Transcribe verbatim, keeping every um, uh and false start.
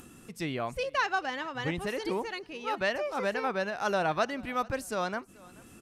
Inizio io. Sì, dai, va bene, va bene. Vuoi iniziare tu? Anche io. Va bene, sì, va sì, bene, sì. va bene. Allora, vado in prima persona.